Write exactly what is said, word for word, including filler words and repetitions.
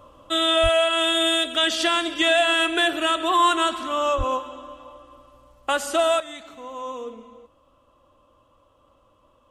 قشنگ مهربانت رو عصایی کن